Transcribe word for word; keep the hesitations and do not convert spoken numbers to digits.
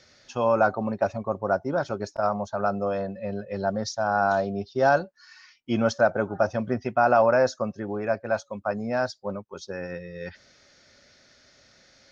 la comunicación corporativa, es lo que estábamos hablando en, en, en la mesa inicial, y nuestra preocupación principal ahora es contribuir a que las compañías, bueno, pues eh,